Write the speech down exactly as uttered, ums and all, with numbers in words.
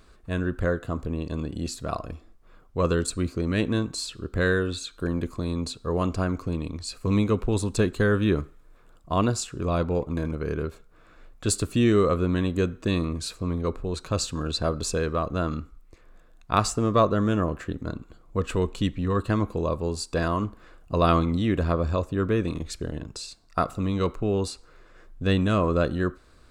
and repair company in the East Valley. Whether it's weekly maintenance, repairs, green to cleans, or one-time cleanings, Flamingo Pools will take care of you. Honest, reliable, and innovative. Just a few of the many good things Flamingo Pools customers have to say about them. Ask them about their mineral treatment, which will keep your chemical levels down, allowing you to have a healthier bathing experience. At Flamingo Pools, they know that your